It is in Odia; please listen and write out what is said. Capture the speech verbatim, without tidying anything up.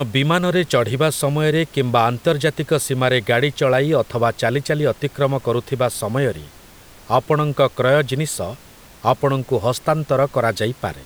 ବିମାନରେ ଚଢ଼ିବା ସମୟରେ କିମ୍ବା ଆନ୍ତର୍ଜାତିକ ସୀମାରେ ଗାଡ଼ି ଚଳାଇ ଅଥବା ଚାଲି ଚାଲି ଅତିକ୍ରମ କରୁଥିବା ସମୟରେ ଆପଣଙ୍କ କ୍ରୟ ଜିନିଷ ଆପଣଙ୍କୁ ହସ୍ତାନ୍ତର କରାଯାଇପାରେ ।